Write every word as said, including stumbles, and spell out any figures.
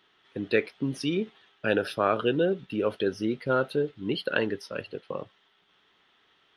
Entdeckten sie eine Fahrrinne, die auf der Seekarte nicht eingezeichnet war.